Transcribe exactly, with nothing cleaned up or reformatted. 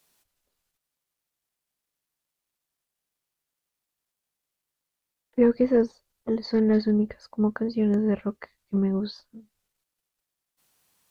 Creo que esas son las únicas como canciones de rock que me gustan.